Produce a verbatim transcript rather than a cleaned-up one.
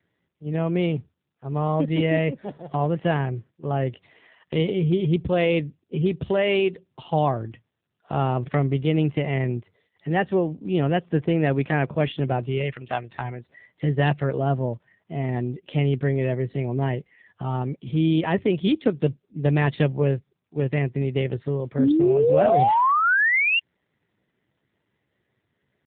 You know me. I'm all D A all the time. Like he he played he played hard uh, from beginning to end, and that's what you know. That's the thing that we kind of question about D A from time to time is his effort level and can he bring it every single night. Um, he I think he took the the matchup with with Anthony Davis a little personal as well.